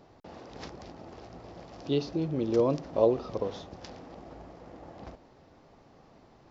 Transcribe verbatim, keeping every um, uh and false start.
песня миллион алых роз